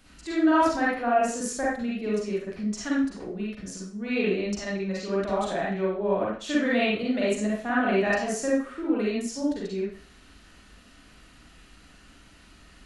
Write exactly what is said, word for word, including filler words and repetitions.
Do not, my Gladys, suspect me guilty of the contemptible weakness of really intending that your daughter and your ward should remain inmates in a family that has so cruelly insulted you.